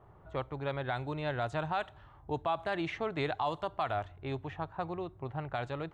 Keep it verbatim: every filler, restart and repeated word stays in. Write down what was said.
চট্টগ্রামের রাঙ্গুনিয়ার রাজারহাট ও পাবনার ঈশ্বরদীর আওতাপাড়ার এই উপশাখাগুলো প্রধান কার্যালয়